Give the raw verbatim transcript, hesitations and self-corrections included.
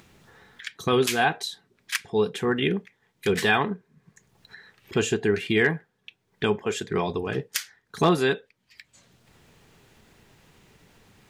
Close that, pull it toward you, go down, push it through here, don't push it through all the way, close it,